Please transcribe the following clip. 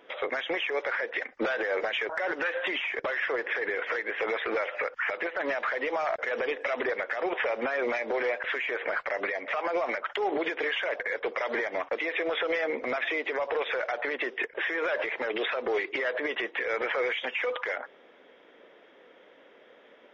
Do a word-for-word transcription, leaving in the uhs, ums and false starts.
Значит, мы чего-то хотим. Далее, значит, как достичь большой цели строительства государства? Соответственно, необходимо преодолеть проблемы. Коррупция – одна из наиболее существенных проблем. Самое главное, кто будет решать эту проблему? Вот если мы сумеем на все эти вопросы ответить, связать их между собой и ответить достаточно четко,